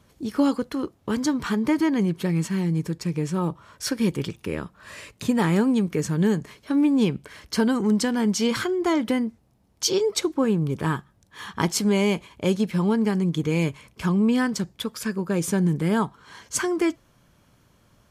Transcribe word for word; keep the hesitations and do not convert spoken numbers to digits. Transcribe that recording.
이거하고 또 완전 반대되는 입장의 사연이 도착해서 소개해드릴게요. 김아영님께서는 현미님, 저는 운전한 지 한 달 된 찐 초보입니다. 아침에 아기 병원 가는 길에 경미한 접촉사고가 있었는데요. 상대